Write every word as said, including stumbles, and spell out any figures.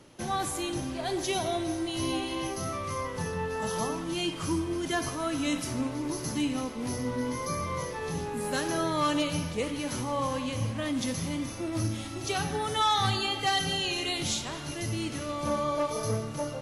واسین گنج امید پاهای کودکای تو خیابون زنان گریه های رنج پنهون جوانای دلیر شهر بیدار